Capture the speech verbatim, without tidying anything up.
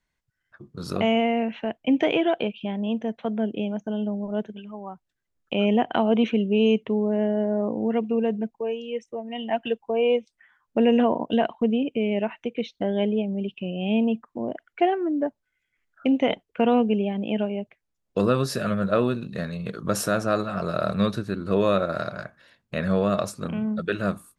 بالظبط. آه فانت ايه رأيك؟ يعني انت تفضل ايه مثلا لو مراتك اللي هو آه لا اقعدي في البيت و... وربي ولادنا كويس واعملي لنا اكل كويس، ولا اللي هو لا خدي آه راحتك اشتغلي اعملي كيانك وكلام من ده؟ انت كراجل يعني ايه رأيك؟ والله بصي، انا من الاول يعني بس عايز اعلق على نقطة اللي هو، يعني هو اصلا امم. قابلها